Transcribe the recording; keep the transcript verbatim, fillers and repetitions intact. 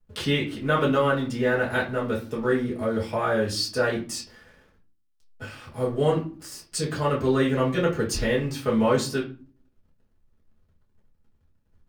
kick. Number nine, Indiana at number three, Ohio State. I want to kind of believe, and I'm going to pretend for most of